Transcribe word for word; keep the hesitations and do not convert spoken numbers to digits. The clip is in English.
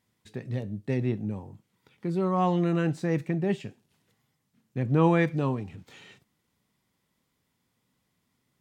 They didn't know him because they were all in an unsaved condition. They have no way of knowing him.